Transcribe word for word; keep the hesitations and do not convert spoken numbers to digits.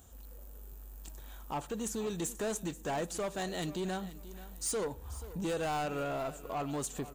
After this we will discuss the types of an antenna. So there are uh, almost fifty